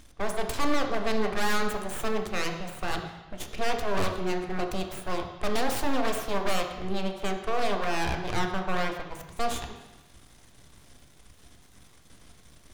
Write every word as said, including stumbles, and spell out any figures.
It was a tenement within the grounds of the cemetery, he said, which appeared to awaken him from a deep sleep. But no sooner was he awake than he became fully aware of the awful horrors of his position.